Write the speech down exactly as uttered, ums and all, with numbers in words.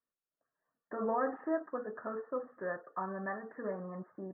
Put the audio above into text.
The lordship was a coastal strip on the Mediterranean Sea